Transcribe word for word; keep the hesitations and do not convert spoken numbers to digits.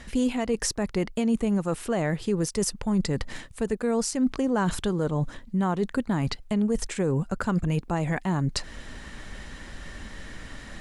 If he had expected anything of a flare, he was disappointed, for the girl simply laughed a little, nodded good night, and withdrew, accompanied by her aunt.